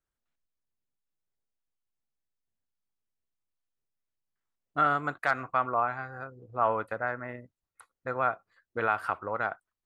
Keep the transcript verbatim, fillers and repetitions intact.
เออมันกันความร้อนฮะเราจะได้ไม่เรียกว่าเวลาขับรถอ่ะ